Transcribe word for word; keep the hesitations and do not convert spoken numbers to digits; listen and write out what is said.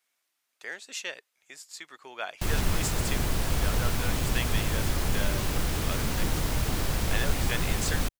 Darren's the shit. He's a super cool guy. He does voices too. Don't, don't, don't just think that he doesn't uh, do other things. I know he's been in certain